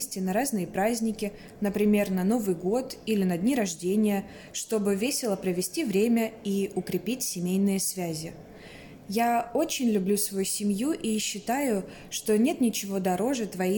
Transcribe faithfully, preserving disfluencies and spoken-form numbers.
на разные праздники, например, на Новый год или на дни рождения, чтобы весело провести время и укрепить семейные связи. Я очень люблю свою семью и считаю, что нет ничего дороже твоей